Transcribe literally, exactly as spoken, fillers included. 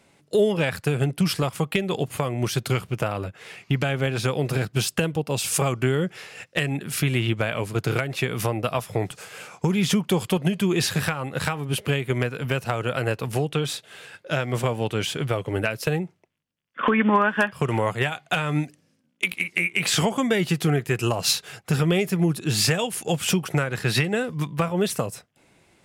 onrechten hun toeslag voor kinderopvang moesten terugbetalen. Hierbij werden ze onterecht bestempeld als fraudeur en vielen hierbij over het randje van de afgrond. Hoe die zoektocht tot nu toe is gegaan, gaan we bespreken met wethouder Annette Wolters. Uh, mevrouw Wolters, welkom in de uitzending. Goedemorgen. Goedemorgen. Ja, um, ik, ik, ik schrok een beetje toen ik dit las. De gemeente moet zelf op zoek naar de gezinnen. W- waarom is dat?